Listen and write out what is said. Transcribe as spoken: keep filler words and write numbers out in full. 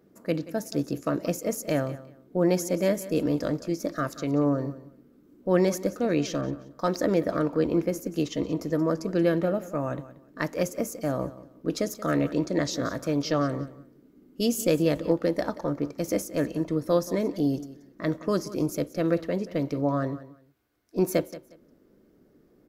credit facility from S S L, Holness said in a statement on Tuesday afternoon. Holness' declaration comes amid the ongoing investigation into the multi-billion dollar fraud at S S L, which has garnered international attention. He said he had opened the account with S S L in two thousand eight and closed it in September twenty twenty-one. In September